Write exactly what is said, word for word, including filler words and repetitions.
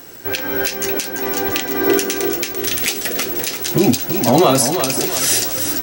Ooh, almost. almost.